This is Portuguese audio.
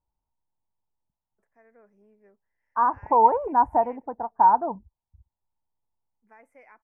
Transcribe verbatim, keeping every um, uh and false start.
O cara era horrível. Ah, Aí foi? Na série ele foi trocado? Vai ser, a